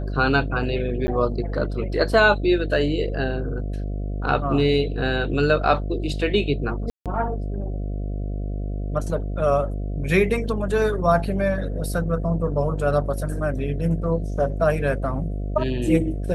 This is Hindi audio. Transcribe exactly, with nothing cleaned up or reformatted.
खाना खाने में भी बहुत दिक्कत होती है। अच्छा आप ये बताइए, अ, आपने हाँ। अ, मतलब आपको स्टडी कितना मतलब रीडिंग तो मुझे वाकई में सच बताऊं तो बहुत ज्यादा पसंद है। मैं रीडिंग तो करता ही रहता हूँ। पसंद? एक